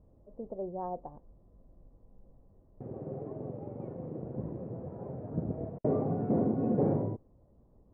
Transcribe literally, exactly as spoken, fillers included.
ઉપસ્થિત રહ્યા હતા.